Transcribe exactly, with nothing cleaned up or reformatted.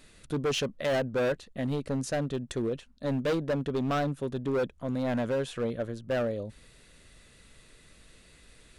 to Bishop Eadbert, and he consented to it, and bade them to be mindful to do it on the anniversary of his burial.